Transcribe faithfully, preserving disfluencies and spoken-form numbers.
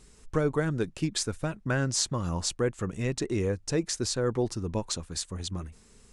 program that keeps the fat man's smile spread from ear to ear takes the Cerebral to the box office for his money.